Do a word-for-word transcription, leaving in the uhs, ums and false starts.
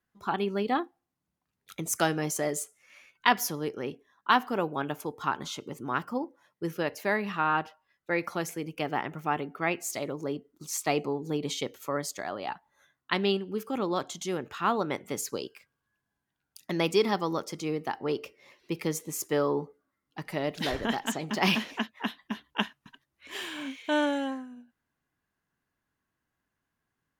party leader? And ScoMo says, absolutely. I've got a wonderful partnership with Michael. We've worked very hard, very closely together and provided great stable leadership for Australia. I mean, we've got a lot to do in Parliament this week. And they did have a lot to do that week because the spill occurred later that same day.